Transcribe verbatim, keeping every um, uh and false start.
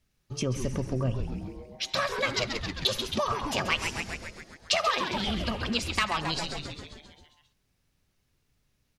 Учился попугай. Что значит испортилось? Чего это ей вдруг ни с того ни с сего?